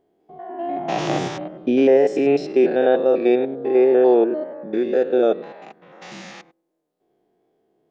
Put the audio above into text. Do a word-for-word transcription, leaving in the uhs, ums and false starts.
He assists in a game day role with the club.